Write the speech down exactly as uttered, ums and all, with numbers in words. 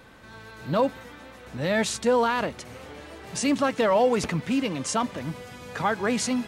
Nope. They're still at it. Seems like they're always competing in something. Kart racing,